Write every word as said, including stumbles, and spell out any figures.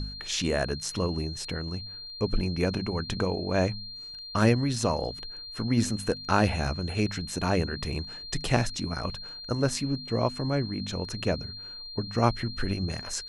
she added slowly and sternly, opening the other door to go away. I am resolved, for reasons that I have and hatreds that I entertain, to cast you out, unless you withdraw from my reach altogether, or drop your pretty mask.